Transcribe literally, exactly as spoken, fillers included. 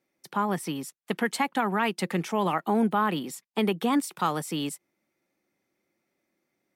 policies that protect our right to control our own bodies and against policies